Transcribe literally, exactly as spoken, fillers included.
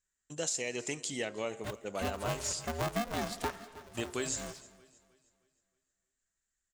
Da série, eu tenho que ir agora que eu vou trabalhar mais. Depois